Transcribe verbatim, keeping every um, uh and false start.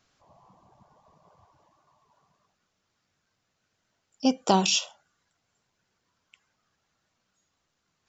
этаж